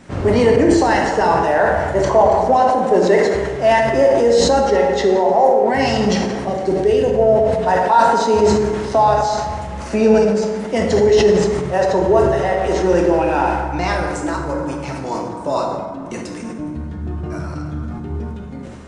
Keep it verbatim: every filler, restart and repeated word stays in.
We need a new science down there. It's called quantum physics, and it is subject to a whole range of debatable hypotheses, thoughts, feelings, intuitions as to what the heck is really going on. Matter is not what we have long thought it to be.